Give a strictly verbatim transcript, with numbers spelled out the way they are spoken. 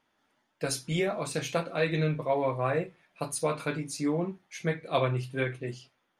Das Bier aus der stadteigenen Brauerei hat zwar Tradition, schmeckt aber nicht wirklich.